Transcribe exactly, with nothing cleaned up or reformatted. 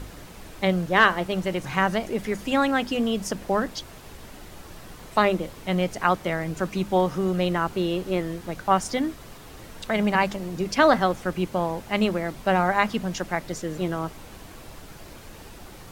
And yeah, I think that if having, if you're feeling like you need support, find it, and it's out there. And for people who may not be in like Austin, right? I mean, I can do telehealth for people anywhere, but our acupuncture practices, you know,